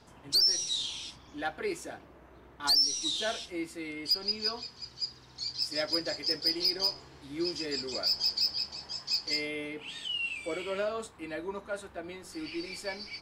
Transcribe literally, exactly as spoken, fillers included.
Entonces la presa, al escuchar ese sonido, se da cuenta que está en peligro y huye del lugar. Eh, por otro lado, en algunos casos también se utilizan